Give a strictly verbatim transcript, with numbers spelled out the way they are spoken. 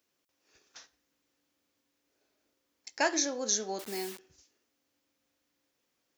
как живут животные